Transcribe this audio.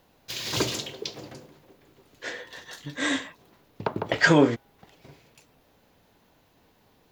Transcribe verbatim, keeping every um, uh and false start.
Ja, guck mal, wie